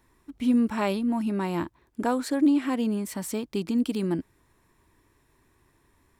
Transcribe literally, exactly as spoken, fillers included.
भीमभाई महिमाया गावसोरनि हारिनि सासे दैदेनगिरिमोन।